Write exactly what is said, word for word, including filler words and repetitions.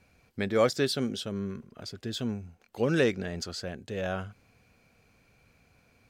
Men det er også det, som, som, altså det, som grundlæggende er interessant, det er,